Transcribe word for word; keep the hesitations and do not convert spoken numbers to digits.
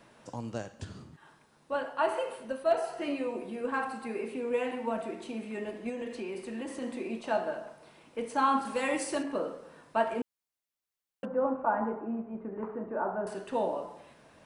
on that? Well, I think the first thing you, you have to do if you really want to achieve uni unity is to listen to each other. It sounds very simple, but in don't find it easy to listen to others at all.